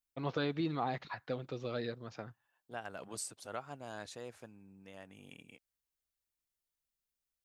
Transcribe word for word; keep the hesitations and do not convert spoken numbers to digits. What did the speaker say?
كانوا طيبين معاك حتى وانت صغير مثلا؟ لا لا، بص بصراحة أنا شايف إن يعني